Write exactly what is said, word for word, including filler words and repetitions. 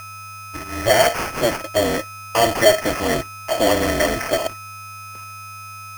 That's just an objectively poorly made film.